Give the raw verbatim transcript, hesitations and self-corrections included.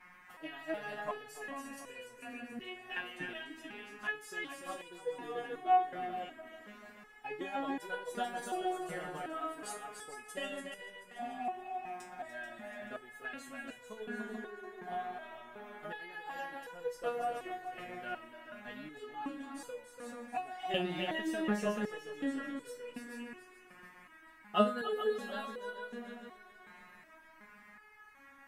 And I haven't had public sex since then. I'd say public is a little about God. I do have a lot of stuff myself here in my office. I was forty ten. I have W Flash Mac Code. I mean, I got a ton of stuff out here, and um, I use a lot of it. So, and I consider myself as a user of these spaces. Other than, other than that,